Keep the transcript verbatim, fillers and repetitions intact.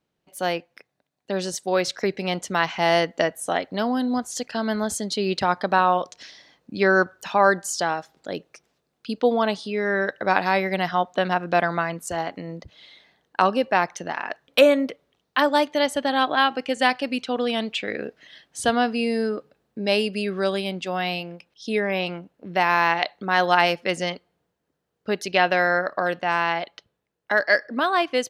it's like there's this voice creeping into my head that's like, no one wants to come and listen to you talk about your hard stuff. Like, people want to hear about how you're going to help them have a better mindset, and I'll get back to that. And I like that I said that out loud, because that could be totally untrue. Some of you may be really enjoying hearing that my life isn't put together, or that or, or my life is